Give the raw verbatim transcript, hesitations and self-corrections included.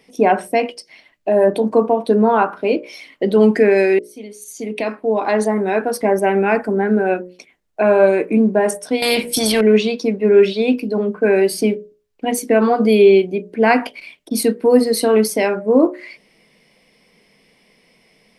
qui affectent euh, ton comportement après. Donc, euh, c'est, c'est le cas pour Alzheimer, parce qu'Alzheimer est quand même euh, euh, une base très physiologique et biologique. Donc, euh, c'est principalement des, des plaques qui se posent sur le cerveau.